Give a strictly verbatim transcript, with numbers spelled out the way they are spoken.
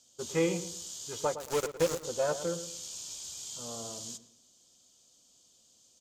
the T, just like with a pivot adapter. Um,